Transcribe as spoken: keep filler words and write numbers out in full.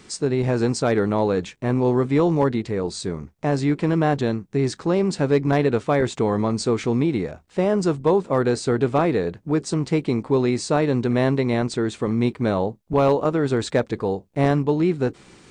that he has insider knowledge and will reveal more details soon. As you can imagine, these claims have ignited a firestorm on social media. Fans of both artists are divided, with some taking Quilley's side and demanding answers from Meek Mill, while others are skeptical and believe that